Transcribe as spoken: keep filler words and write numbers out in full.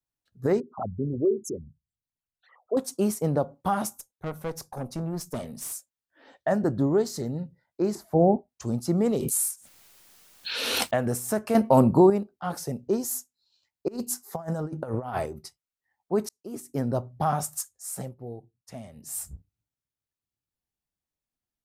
They have been waiting, which is in the past perfect continuous tense, and the duration is for twenty minutes. And the second ongoing action is it finally arrived, which is in the past simple tense.